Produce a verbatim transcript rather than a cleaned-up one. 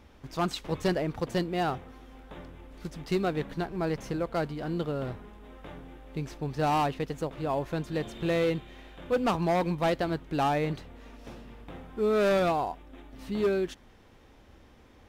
zwanzig Prozent, ein Prozent mehr. So zum Thema, wir knacken mal jetzt hier locker die andere Dingsbums. Ja, ich werde jetzt auch hier aufhören zu Let's Playen und mache morgen weiter mit Blind. Ja, viel